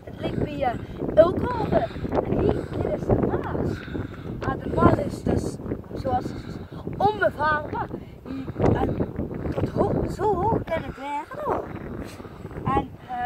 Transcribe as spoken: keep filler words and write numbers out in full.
Het ligt bij Ulkoven. En hier is de Maas. Maar de Maas is dus, zoals het is, onbevaarbaar. En tot ho zo hoog kan het werden hoor. En, uh,